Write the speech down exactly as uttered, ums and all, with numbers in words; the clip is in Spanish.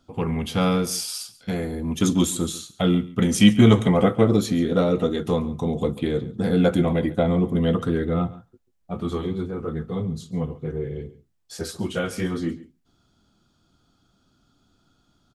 por muchas, eh, muchos gustos. Al principio lo que más recuerdo sí era el reggaetón, como cualquier eh, latinoamericano, lo primero que llega a tus oídos es el reggaetón, es como lo que se escucha sí o sí.